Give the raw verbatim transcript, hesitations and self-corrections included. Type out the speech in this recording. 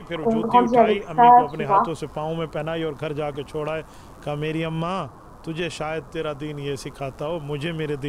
फिर जूती उठाई, अम्मी को अपने हाथों से पाँव में पहनाई और घर जाके छोड़ा है। कहा मेरी अम्मा तुझे शायद तेरा दीन ये सिखाता हो, मुझे मेरे